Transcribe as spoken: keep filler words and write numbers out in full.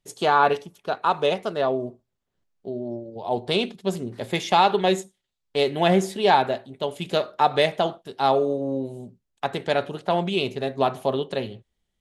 que é a área que fica aberta, né, ao, ao, ao tempo. Tipo assim, é fechado, mas é, não é resfriada. Então fica aberta ao, ao, a temperatura que tá o ambiente, né, do lado de fora do trem.